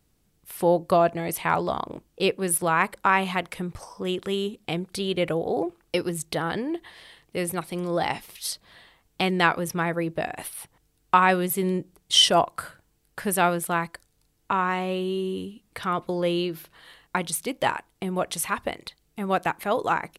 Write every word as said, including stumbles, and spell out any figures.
for God knows how long. It was like I had completely emptied it all. It was done. There was nothing left. And that was my rebirth. I was in shock because I was like, I can't believe I just did that and what just happened and what that felt like.